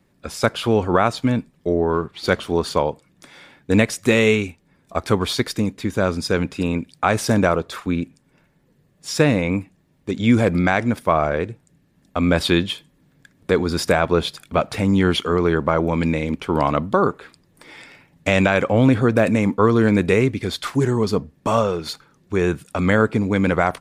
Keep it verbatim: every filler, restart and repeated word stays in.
a sexual harassment or sexual assault. The next day, October sixteenth, twenty seventeen, I send out a tweet saying that you had magnified a message that was established about ten years earlier by a woman named Tarana Burke. And I had only heard that name earlier in the day because Twitter was abuzz with American women of African